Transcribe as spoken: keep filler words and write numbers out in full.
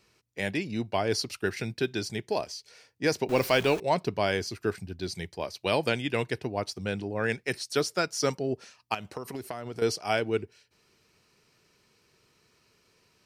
Andy, you buy a subscription to Disney Plus. Yes, but what if I don't want to buy a subscription to Disney Plus? Well, then you don't get to watch The Mandalorian. It's just that simple. I'm perfectly fine with this. I would